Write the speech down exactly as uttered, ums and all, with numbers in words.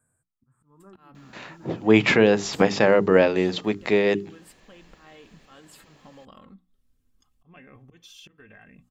Um, Waitress by Sarah Bareilles, yeah, he Wicked. was played by Buzz from Home Alone. Oh my god, which sugar daddy?